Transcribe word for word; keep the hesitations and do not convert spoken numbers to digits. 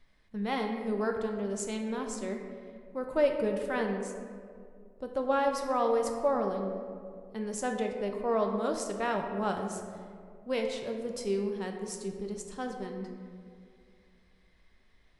The men, who worked under the same master, were quite good friends, but the wives were always quarreling, and the subject they quarreled most about was, which of the two had the stupidest husband.